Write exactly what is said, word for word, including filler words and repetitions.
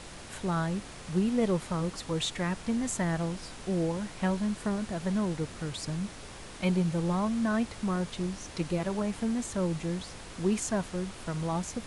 flight, we little folks were strapped in the saddles or held in front of an older person, and in the long night marches to get away from the soldiers, we suffered from loss of